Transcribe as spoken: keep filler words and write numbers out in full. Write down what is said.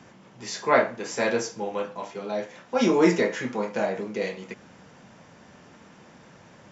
describe the saddest moment of your life. Why you always get three pointer, I don't get anything.